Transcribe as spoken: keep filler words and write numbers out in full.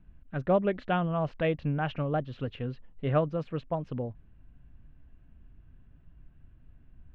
As God looks down on our state and national legislatures, he holds us responsible.